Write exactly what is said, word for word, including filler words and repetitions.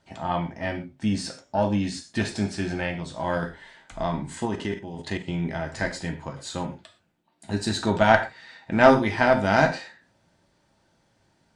Um, and these all these distances and angles are um, fully capable of taking uh, text input. So let's just go back, and now that we have that,